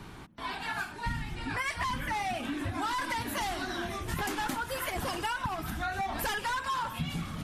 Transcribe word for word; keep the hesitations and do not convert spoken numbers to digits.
¡Métanse! ¡Guárdense! ¡Salgamos, dice! ¡Salgamos! ¡Salgamos!